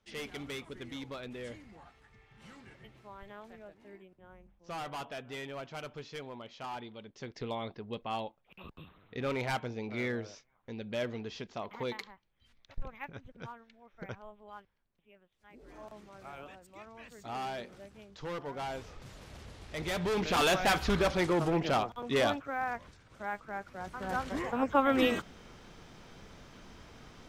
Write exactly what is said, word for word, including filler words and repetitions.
shake and bake with the B button there. It's fine, I only got thirty-nine. Sorry about that, Daniel. I tried to push in with my shotty, but it took too long to whip out. It only happens in Gears. In the bedroom, the shit's out quick. So it happens in Modern Warfare a hell of a lot if you have a sniper. Oh my god. Modern Warfare. Alright, Torpo, guys. And get boom shot. Let's have two definitely go boom shot. Yeah. Crack, crack, crack, crack, crack. Someone cover me.